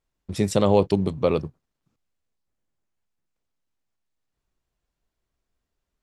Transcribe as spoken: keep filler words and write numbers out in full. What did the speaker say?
خمسين سنة هو توب في بلده.